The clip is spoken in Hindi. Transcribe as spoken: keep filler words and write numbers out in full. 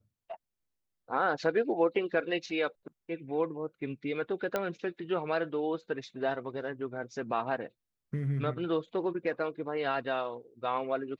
हाँ, सभी को वोटिंग करनी चाहिए। अब एक वोट बहुत कीमती है। मैं तो कहता हूँ इनफेक्ट जो हमारे दोस्त रिश्तेदार वगैरह जो घर से बाहर है, हम्म हम्म मैं हम्म। अपने दोस्तों को भी कहता हूँ कि भाई आ जाओ, गांव वाले जो